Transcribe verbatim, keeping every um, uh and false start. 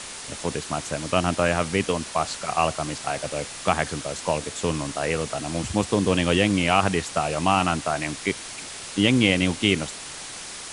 ja futismatseja, mutta onhan toi ihan vitun paska alkamisaika toi kahdeksantoista kolmekymmentä sunnuntai-iltana. Musta tuntuu, niin kuin jengi ahdistaa jo maanantai, niin jengi ei niin kiinnosta